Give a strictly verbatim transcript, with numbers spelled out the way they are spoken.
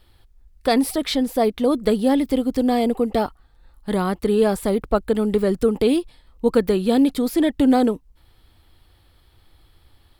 Construction సైట్లో దెయ్యాలు తిరుగుతున్నాయనుకుంటా. రాత్రి ఆ సైట్ పక్కనుండి వెళ్తుంటే ఒక దెయ్యాన్ని చూసినట్టున్నాను.